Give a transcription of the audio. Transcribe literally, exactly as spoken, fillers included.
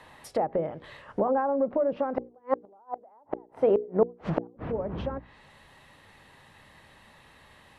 step in. Long Island reporter Shantae Lands live at that scene in North Belport.